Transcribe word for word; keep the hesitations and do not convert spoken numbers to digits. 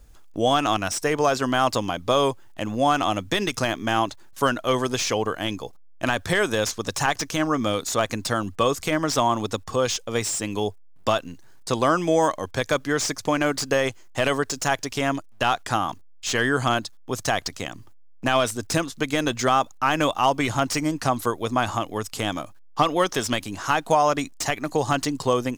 one on a stabilizer mount on my bow, and one on a bendy clamp mount for an over-the-shoulder angle. And I pair this with a Tactacam remote so I can turn both cameras on with the push of a single button. To learn more or pick up your six point oh today, head over to Tactacam dot com. Share your hunt with Tactacam. Now, as the temps begin to drop, I know I'll be hunting in comfort with my Huntworth camo. Huntworth is making high-quality, technical hunting clothing